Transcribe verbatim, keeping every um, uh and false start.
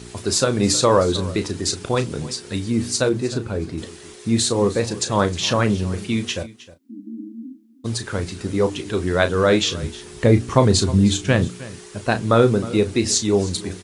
After so many sorrows and bitter disappointments, a youth so dissipated, you saw a better time shining in the future. Consecrated to the object of your adoration, gave promise of new strength. At that moment the abyss yawns before